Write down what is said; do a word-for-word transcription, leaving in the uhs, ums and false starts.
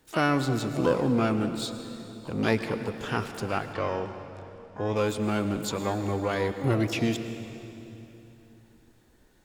Thousands of little moments that make up the path to that goal. All those moments along the way where we choose